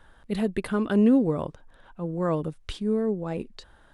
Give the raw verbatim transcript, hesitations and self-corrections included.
It had become a new world, a world of pure white.